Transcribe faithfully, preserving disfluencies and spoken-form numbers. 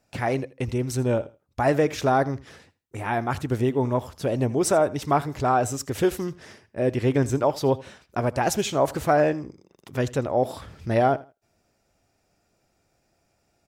kein in dem Sinne Ball wegschlagen. Ja, er macht die Bewegung noch zu Ende, muss er nicht machen. Klar, es ist gepfiffen, äh, die Regeln sind auch so. Aber da ist mir schon aufgefallen, weil ich dann auch, naja,